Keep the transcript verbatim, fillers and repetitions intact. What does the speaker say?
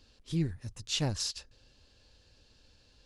here at the chest.